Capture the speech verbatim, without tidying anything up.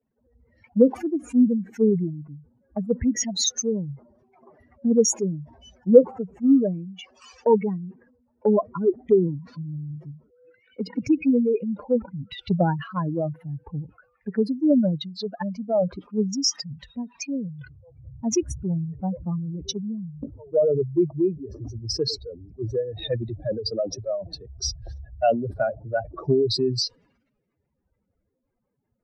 Look for the Freedom Food label, as the pigs have straw. Better still, look for free range, organic, or outdoor on the label. It's particularly important to buy high welfare pork because of the emergence of antibiotic-resistant bacteria, as explained by Farmer Richard Young. One of the big weaknesses of the system is a heavy dependence on antibiotics, and the fact that that causes